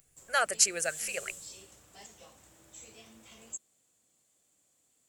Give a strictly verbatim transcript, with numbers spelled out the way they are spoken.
Not that she was unfeeling.